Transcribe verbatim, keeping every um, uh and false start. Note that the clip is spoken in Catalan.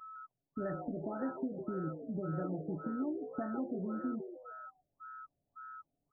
Les trucades sortint des de l'oficina sembla que vinguin